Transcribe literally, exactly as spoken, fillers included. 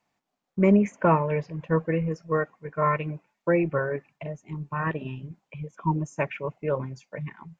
Many scholars interpreted his work regarding Freyberg as embodying his homosexual feelings for him.